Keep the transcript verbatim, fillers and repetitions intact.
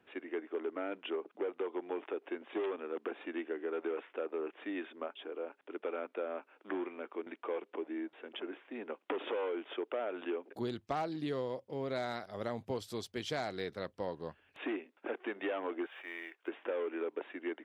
Basilica di Colle Maggio guardò con molta attenzione la basilica che era devastata dal sisma, c'era preparata l'urna con il corpo di San Celestino, posò il suo palio. Quel palio ora avrà un posto speciale tra poco? Sì, attendiamo che si restauri la basilica di